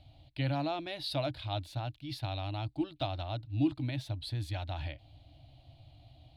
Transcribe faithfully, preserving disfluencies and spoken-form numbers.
کیرالہ میں سڑک حادثات کی سالانہ کل تعداد ملک میں سب سے زیادہ ہے۔